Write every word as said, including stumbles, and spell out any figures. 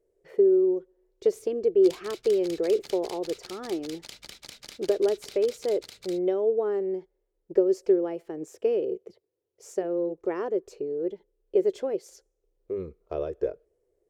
who just seem to be happy and grateful all the time. But let's face it, no one goes through life unscathed. So gratitude is a choice. Mm, I like that.